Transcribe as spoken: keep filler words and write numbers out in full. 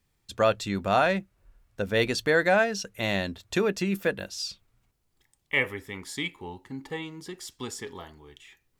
It's brought to you by the Vegas Bear Guys and two A T Fitness. Everything sequel contains explicit language.